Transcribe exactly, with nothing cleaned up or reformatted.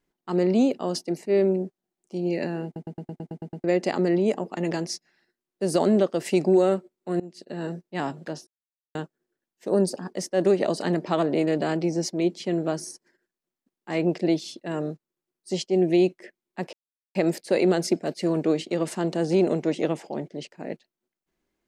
Amelie aus dem Film Die äh, Welt der Amelie auch eine ganz besondere Figur. Und äh, ja, das, äh, für uns ist da durchaus eine Parallele da. Dieses Mädchen, was eigentlich ähm, sich den Weg erkämpft zur Emanzipation durch ihre Fantasien und durch ihre Freundlichkeit.